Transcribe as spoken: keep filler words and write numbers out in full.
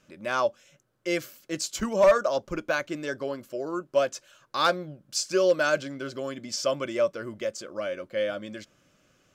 expected. Now, if it's too hard, I'll put it back in there going forward, but I'm still imagining there's going to be somebody out there who gets it right, okay? I mean, there's...